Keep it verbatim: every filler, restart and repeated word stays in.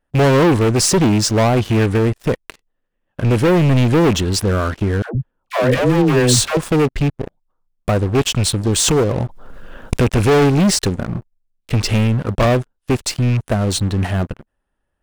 Moreover, the cities lie here very thick, and the very many villages there are here are everywhere so full of people, by the richness of their soil, that the very least of them contain above fifteen thousand inhabitants.